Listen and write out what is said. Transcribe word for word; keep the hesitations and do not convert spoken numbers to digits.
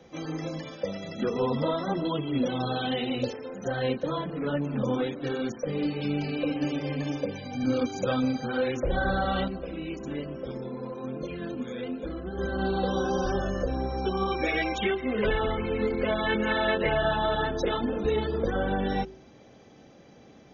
độ hóa muôn loài, giải thoát luân hồi từ sinh, ngược dòng thời gian khi duyên tù như nguyện ước, tu bền trước lâm Canada trong viên thầy.